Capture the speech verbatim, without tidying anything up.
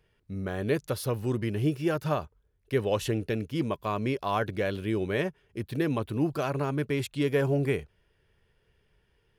میں نے تصور بھی نہیں کیا تھا کہ واشنگٹن کی مقامی آرٹ گیلریوں میں اتنے متنوع کارنامے پیش کیے گئے ہوں گے۔